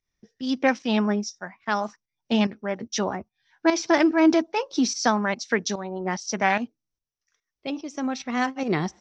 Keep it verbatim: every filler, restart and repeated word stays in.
to feed their families for health and rid joy. Reshma and Brenda, thank you so much for joining us today. Thank you so much for having us.